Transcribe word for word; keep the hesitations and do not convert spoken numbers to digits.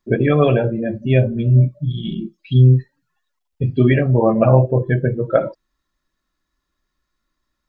El período de las dinastías Ming y Qing estuvieron gobernados por jefes locales.